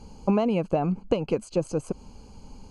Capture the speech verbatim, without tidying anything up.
Many of them think it's just a